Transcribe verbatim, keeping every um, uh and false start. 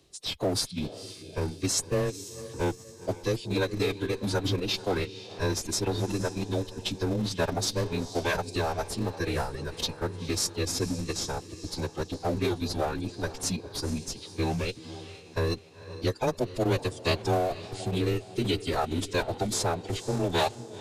školství. Vy jste od té chvíle, kdy byly uzavřeny školy, jste si rozhodli nabídnout učitelům zdarma své výukové a vzdělávací materiály, například dvě stě sedmdesát, pokud se nepletu, audiovizuálních lekcí obsahujících filmy. Jak ale podporujete v této chvíli ty děti? A vy jste o tom sám trošku mluvil.